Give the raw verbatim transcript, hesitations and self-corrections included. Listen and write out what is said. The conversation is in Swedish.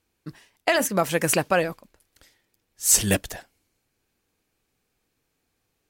Eller ska jag bara försöka släppa det, Jakob? Släpp det.